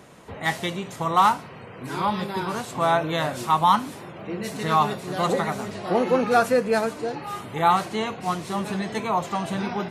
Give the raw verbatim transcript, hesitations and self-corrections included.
এক কেজি ছোলা এবং একটি করে ইয়ে সাবান দেওয়া হচ্ছে দশ টাকা দাম। কোন কোন ক্লাসে দেওয়া হচ্ছে? দেওয়া হচ্ছে পঞ্চম শ্রেণী থেকে অষ্টম শ্রেণী পর্যন্ত।